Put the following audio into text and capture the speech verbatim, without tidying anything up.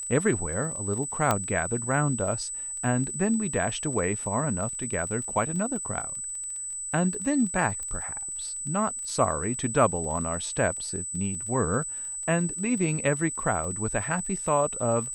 Everywhere a little crowd gathered round us, and then we dashed away far enough to gather quite another crowd. And then back, perhaps, not sorry to double on our steps if need were, and leaving every crowd with a happy thought of